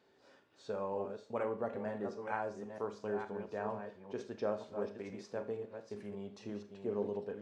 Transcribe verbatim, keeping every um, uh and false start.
So what I would recommend is as the first layer is going down, just adjust with baby stepping if you need to, to give it a little bit